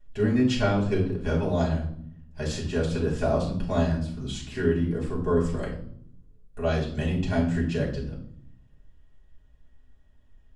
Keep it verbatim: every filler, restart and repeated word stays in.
During the childhood of Evelina, I suggested a thousand plans for the security of her birthright, but I had many times rejected them.